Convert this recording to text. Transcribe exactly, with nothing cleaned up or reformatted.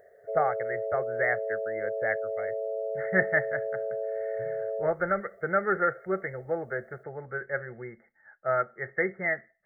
talk, and they spell disaster for you at Sacrifice. Well, the number the numbers are slipping a little bit, just a little bit every week. Uh, if they can't